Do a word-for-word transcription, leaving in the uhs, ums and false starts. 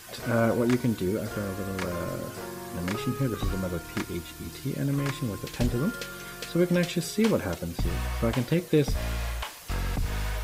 Uh, what you can do, I've got a little uh, animation here. This is another P H E T animation with a pendulum. So we can actually see what happens here. So I can take this